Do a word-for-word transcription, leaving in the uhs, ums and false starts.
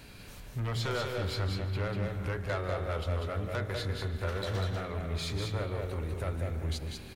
No serà fins a mitjans dècada dels noranta que s'intentarà esmenar l'omissió de l'autoritat lingüística.